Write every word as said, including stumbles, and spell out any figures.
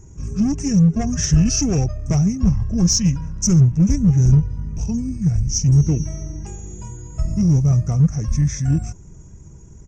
如电光石烁，白马过隙，怎不令人怦然心动？扼腕感慨之时，